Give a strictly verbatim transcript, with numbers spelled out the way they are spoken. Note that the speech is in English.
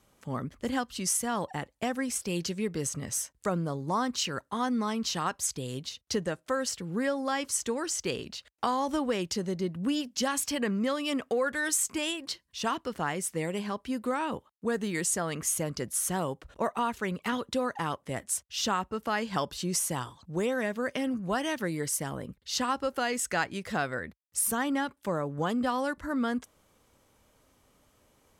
that helps you sell at every stage of your business. From the launch your online shop stage to the first real-life store stage, all the way to the did we just hit a million orders stage. Shopify's there to help you grow. Whether you're selling scented soap or offering outdoor outfits, Shopify helps you sell. Wherever and whatever you're selling, Shopify's got you covered. Sign up for a one dollar per month